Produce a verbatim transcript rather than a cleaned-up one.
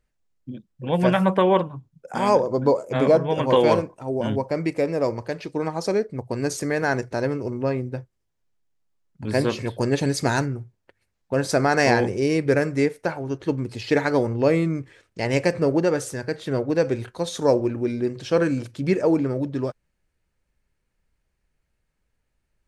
المهم ف ان احنا طورنا اه يعني. ب- ب- آه، بجد المهم هو نطورنا. فعلا هو هو مم. كان بيكلمنا لو ما كانش كورونا حصلت ما كناش سمعنا عن التعليم الاونلاين ده. ما كانش ما بالظبط. كناش هنسمع عنه. كنا سمعنا يعني هو ايه براند يفتح وتطلب تشتري حاجه اونلاين. يعني هي كانت موجوده بس ما كانتش موجوده بالكثره وال... والانتشار الكبير قوي اللي موجود دلوقتي.